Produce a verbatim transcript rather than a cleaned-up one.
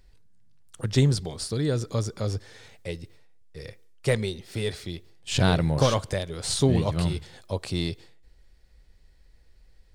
A James Bond sztori az, az, az egy kemény férfi sármos karakterről szól, aki, aki